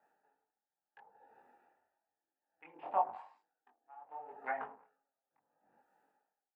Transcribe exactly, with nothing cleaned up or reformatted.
Beanstalks, marble, granite.